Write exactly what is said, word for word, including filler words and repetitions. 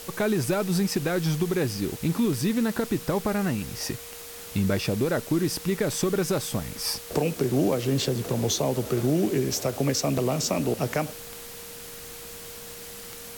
localizados em cidades do Brasil, inclusive na capital paranaense. O embaixador Arcuri explica sobre as ações. Prom Peru, a agência de promoção do Peru, está começando lançando a campanha